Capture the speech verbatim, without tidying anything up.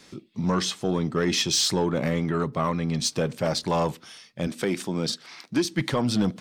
merciful and gracious, slow to anger, abounding in steadfast love and faithfulness. This becomes an important